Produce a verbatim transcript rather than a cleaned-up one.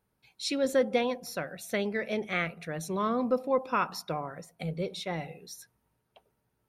She was a dancer, singer and actress long before pop stars, and it shows.